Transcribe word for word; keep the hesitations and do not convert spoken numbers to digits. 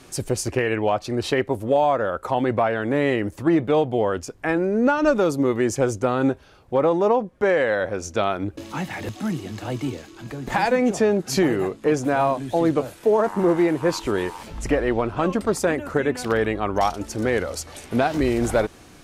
Sophisticated Watching The Shape of Water, Call Me By Your Name, Three Billboards, and none of those movies has done what A Little Bear has done. I've had a brilliant idea. I'm going to Paddington two is now only the fourth movie in history to get a one hundred percent critics rating on Rotten Tomatoes, and that means that